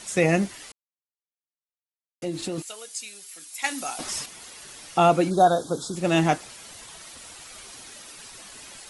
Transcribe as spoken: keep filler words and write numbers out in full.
in, and she'll sell it to you for ten bucks. Uh, but you gotta, but she's gonna have